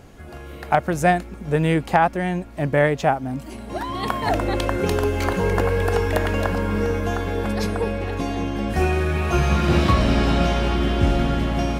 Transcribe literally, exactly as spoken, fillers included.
I present the new Catherine and Barry Chapman.